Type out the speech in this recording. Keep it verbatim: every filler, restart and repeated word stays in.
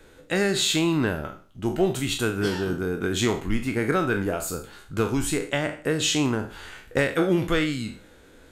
A China, do ponto de vista da geopolítica, a grande ameaça da Rússia é a China. É um país